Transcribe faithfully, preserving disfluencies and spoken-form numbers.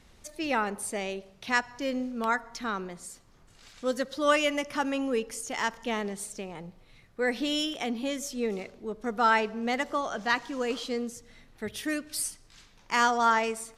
His fiancé, Captain Mark Thomas, will deploy in the coming weeks to Afghanistan, where he and his unit will provide medical evacuations for troops, allies,